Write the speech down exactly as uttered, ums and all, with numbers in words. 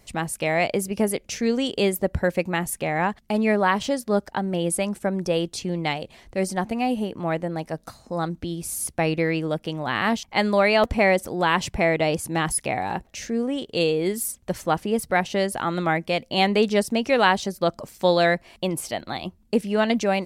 mascara is because it truly is the perfect mascara and your lashes look amazing from day to night. There's nothing I hate more than like a clumpy, spidery looking lash. And L'Oreal Paris Lash Paradise mascara truly is the fluffiest brushes on the market, and they just make your lashes look fuller instantly. If you want to join